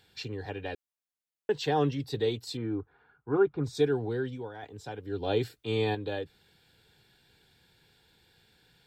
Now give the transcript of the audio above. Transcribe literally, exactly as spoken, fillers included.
you're headed at. I'm going to challenge you today to really consider where you are at inside of your life, and uh,